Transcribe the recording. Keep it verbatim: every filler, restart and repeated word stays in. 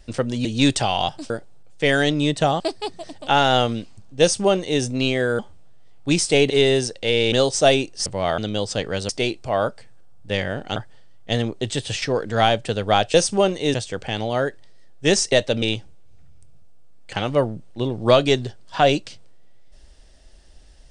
from the Utah, Farron, Utah. um, this one is near, we stayed is a mill site, on the mill site reservoir state park there. And it's just a short drive to the Rochester. This one is Rochester Panel Art. This at the kind of a little rugged hike.